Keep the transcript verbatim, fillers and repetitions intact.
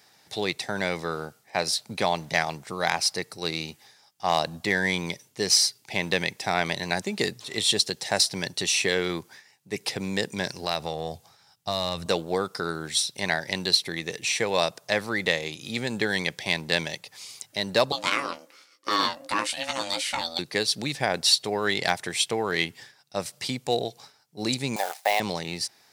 Employee turnover has gone down drastically uh, during this pandemic time. And I think it, it's just a testament to show the commitment level of the workers in our industry that show up every day, even during a pandemic, and double down. Uh, gosh, even on this show, Lucas, we've had story after story of people leaving their families